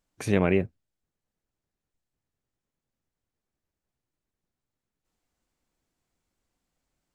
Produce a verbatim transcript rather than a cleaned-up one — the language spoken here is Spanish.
¿Qué se llamaría?